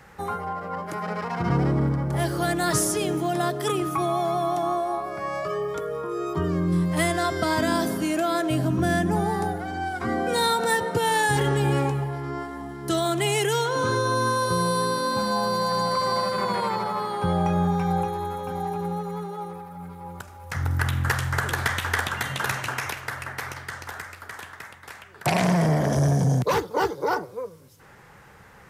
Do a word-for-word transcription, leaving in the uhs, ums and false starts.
Έχω ένα σύμβολο ακριβό, ένα παράθυρο ανοιγμένο να με παίρνει το όνειρο.